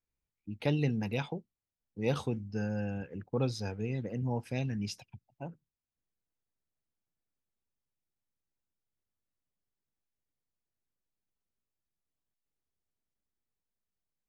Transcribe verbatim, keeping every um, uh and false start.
يكلل نجاحه وياخد آه، الكرة الذهبية لأن هو فعلا يستحقها.